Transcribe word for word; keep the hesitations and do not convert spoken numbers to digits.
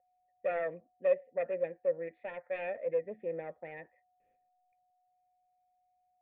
So this represents the root chakra. It is a female plant.